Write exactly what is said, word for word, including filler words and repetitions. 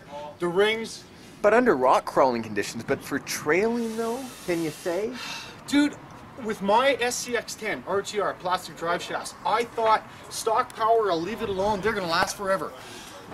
The rings. But under rock crawling conditions, but for trailing though, can you say? Dude, with my S C X ten R T R plastic drive shafts, I thought stock power, I'll leave it alone, they're gonna last forever.